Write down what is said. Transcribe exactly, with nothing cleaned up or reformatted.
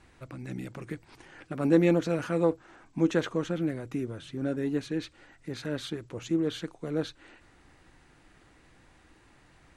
la pandemia, porque la pandemia nos ha dejado muchas cosas negativas y una de ellas es esas eh, posibles secuelas